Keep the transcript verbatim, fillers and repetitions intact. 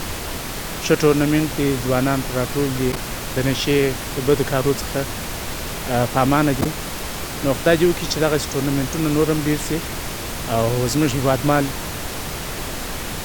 شو ټورنمنت کې ځوانان راټول دي د نشې د بدو کارو څخه په امانه دي نو خدای دې وکړي چې دغسې ټورنمنټونه نور هم ډېر سي او زموږ هېوادمال